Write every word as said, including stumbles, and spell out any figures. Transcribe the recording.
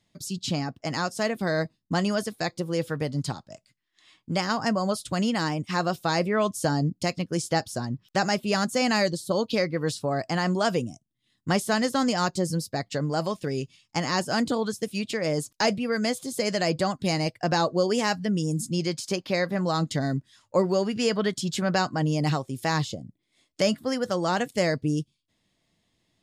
champ, and outside of her, money was effectively a forbidden topic. Now I'm almost twenty-nine, have a five-year-old son, technically stepson, that my fiance and I are the sole caregivers for, and I'm loving it. My son is on the autism spectrum, level three, and as untold as the future is, I'd be remiss to say that I don't panic about will we have the means needed to take care of him long-term, or will we be able to teach him about money in a healthy fashion? Thankfully, with a lot of therapy,